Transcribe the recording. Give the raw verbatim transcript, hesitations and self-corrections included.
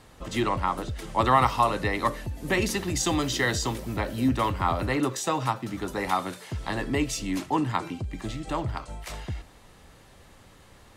you don't have it, or they're on a holiday, or basically someone shares something that you don't have and they look so happy because they have it, and it makes you unhappy because you don't have it.